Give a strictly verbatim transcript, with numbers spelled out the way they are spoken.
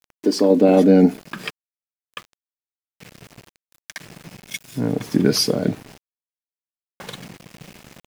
this all dialed in. Now let's do this side.